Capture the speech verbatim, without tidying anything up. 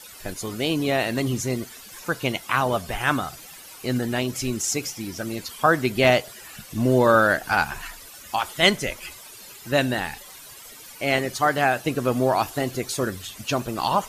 Pennsylvania, and then he's in frickin' Alabama in the nineteen sixties. I mean, it's hard to get more uh, authentic than that. And it's hard to have, think of a more authentic sort of jumping off